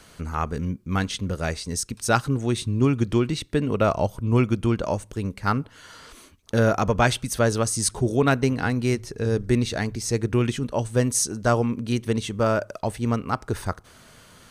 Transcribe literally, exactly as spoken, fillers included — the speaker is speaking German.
habe in manchen Bereichen. Es gibt Sachen, wo ich null geduldig bin oder auch null Geduld aufbringen kann. Äh, aber beispielsweise, was dieses Corona-Ding angeht, äh, bin ich eigentlich sehr geduldig. Und auch wenn es darum geht, wenn ich über auf jemanden abgefuckt